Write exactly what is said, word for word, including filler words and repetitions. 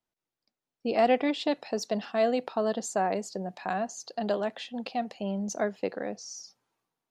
The editorship has been highly politicized in the past and election campaigns are vigorous.